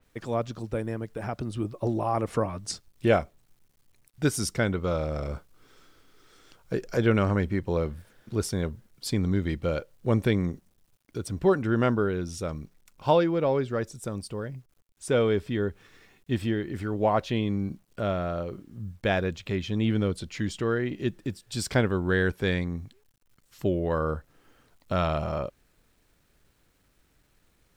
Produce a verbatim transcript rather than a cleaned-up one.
ecological dynamic that happens with a lot of frauds. Yeah. This is kind of a, I, I don't know how many people have listening have seen the movie, but one thing that's important to remember is um, Hollywood always writes its own story. So if you're, if you're, if you're watching uh, Bad Education, even though it's a true story, it, it's just kind of a rare thing for, uh,